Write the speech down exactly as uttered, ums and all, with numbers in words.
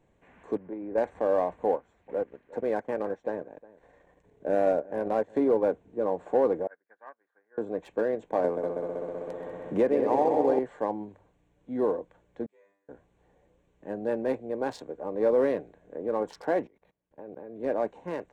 could be that far off course. That, to me, I can't understand that. Uh, and I feel that, you know, for the guy, because obviously here's an experienced pilot getting all the way from Europe to here and then making a mess of it on the other end. You know, it's tragic. And, and yet I can't